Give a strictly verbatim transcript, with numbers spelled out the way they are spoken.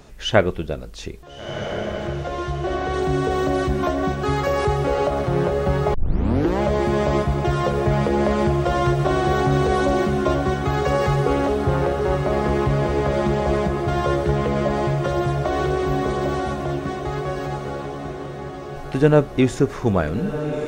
স্বাগত জানাচ্ছি। তো জনাব ইউসুফ হুমায়ুন